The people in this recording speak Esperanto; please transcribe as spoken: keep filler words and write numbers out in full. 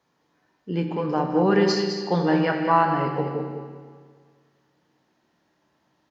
Li kunlaboris kun la japanaj op.